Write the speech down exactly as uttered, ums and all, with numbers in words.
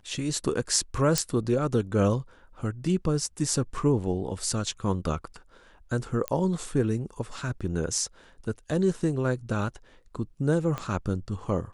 She is to express to the other girl her deepest disapproval of such conduct and her own feeling of happiness that anything like that could never happen to her.